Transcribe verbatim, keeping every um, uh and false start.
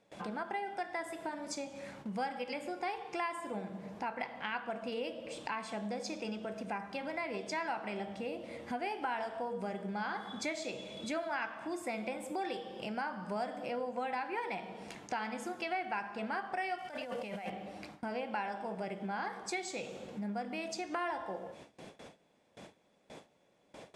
કેમાં પ્રયોગ કરતા શીખવાનું છે? વર્ગ એટલે શું થાય? ક્લાસરૂમ. તો આપણે આ પરથી એક આ શબ્દ છે તેની પરથી વાક્ય બનાવીએ. ચાલો આપણે લખીએ. હવે બાળકો વર્ગમાં જશે. જો હું આખું સેન્ટેન્સ બોલી એમાં વર્ગ એવો વર્ડ આવ્યો ને તો આને શું કહેવાય? વાક્યમાં પ્રયોગ કર્યો કહેવાય. હવે બાળકો વર્ગમાં જશે. નંબર બે છે બાળકો.